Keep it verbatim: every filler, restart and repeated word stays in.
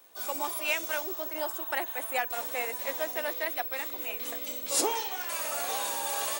Como siempre, un contenido súper especial para ustedes. Esto es Cero Estrés y apenas comienza.